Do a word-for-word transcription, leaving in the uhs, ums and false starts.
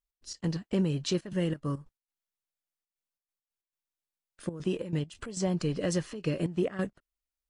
and image if available. For the image presented as a figure in the output,